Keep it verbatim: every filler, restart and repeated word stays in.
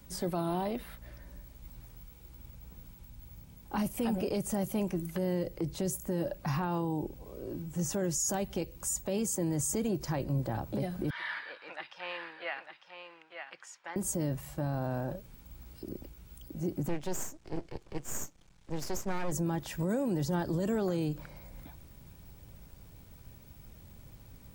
survive? I think I mean, it's, I think the, just the, how the sort of psychic space in the city tightened up. Yeah. It, it, it became, yeah. it became yeah. expensive. Uh, they're just, it, it's, there's just not as much room. There's not literally